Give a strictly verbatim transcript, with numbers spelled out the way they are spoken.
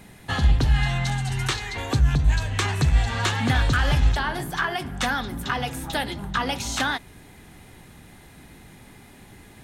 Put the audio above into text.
Nah, I like dollars, I like diamonds, I like stunning, I like shine.